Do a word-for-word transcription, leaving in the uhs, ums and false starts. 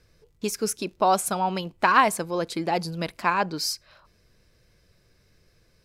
riscos que possam aumentar essa volatilidade nos mercados